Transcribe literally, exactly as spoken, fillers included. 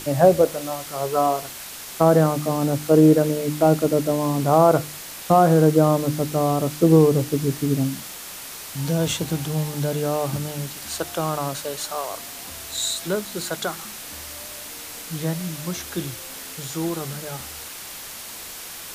हैबतनाक हज़ार, सारियां कान शरीर में ताकत तवां धार, साहिर जाम सतार सुगो रसग तीरन, दहशत धूम दरिया हमें सटाना से सार। लफ्ज़ सटाना यानी मुश्किल, जोर भरा